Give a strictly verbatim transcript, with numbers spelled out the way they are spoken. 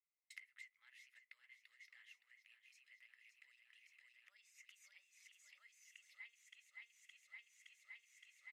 Ystävykset marssivat toinen toistaan suurempien vesivetäköiden poikki. Poiskis, läiskis, poiskis, läiskis, läiskis, läiskis, läiskis, läiskis.